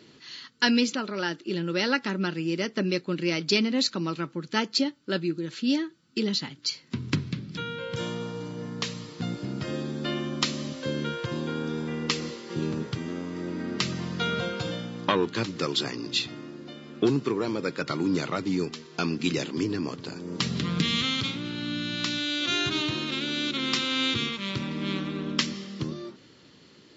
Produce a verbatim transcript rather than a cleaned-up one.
A més del relat i la novel·la, Carme Riera també ha conreat gèneres com el reportatge, la biografia i l'assaig. Al cap dels anys, un programa de Catalunya Ràdio amb Guillermina Mota.